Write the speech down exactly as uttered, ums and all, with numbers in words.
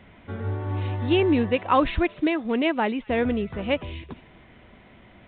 ये म्यूजिक आउशविट्स में होने वाली सेरेमनी से है